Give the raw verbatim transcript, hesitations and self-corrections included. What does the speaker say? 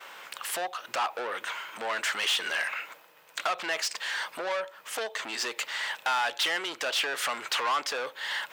folk dot org. More information there. Up next, more folk music. Uh, Jeremy Dutcher from Toronto